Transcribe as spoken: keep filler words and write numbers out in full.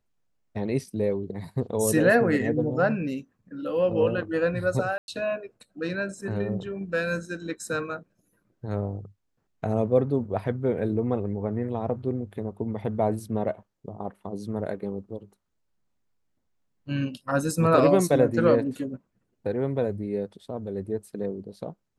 يعني ايه سلاوي يعني؟ هو ده اسم سلاوي بني ادم يعني؟ المغني، اللي هو بقول لك اه. بيغني بس عشانك، بينزل لي اه. نجوم، بينزل لك سما. اه. انا برضو بحب اللي هم المغنيين العرب دول، ممكن اكون بحب عزيز مرقة، لو عارف عزيز مرقة جامد برضو. امم عزيز مرقة، اه وتقريبا سمعت له قبل بلديات. كده. تقريبا بلديات، وصعب بلديات سلاوي ده صح؟